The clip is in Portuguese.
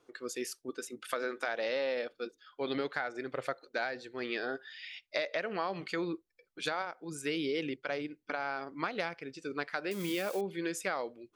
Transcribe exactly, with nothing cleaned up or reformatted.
que você escuta, assim, fazendo tarefas, ou no meu caso, indo pra faculdade de manhã. É, era um álbum que eu já usei ele pra ir pra malhar, acredita? Na academia, ouvindo esse álbum.